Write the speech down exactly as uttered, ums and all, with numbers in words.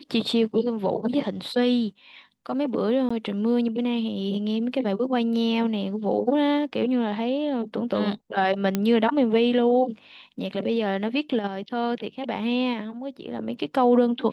Chiều chiều của Lương Vũ với Thịnh Suy. Có mấy bữa rồi trời mưa như bữa nay thì nghe mấy cái bài bước qua nhau nè của Vũ đó, kiểu như là thấy ờ, tưởng tượng Ừ. đời mình như là đóng em vê luôn. Nhạc là bây giờ nó viết lời thơ thì các bạn ha, không có chỉ là mấy cái câu đơn thuần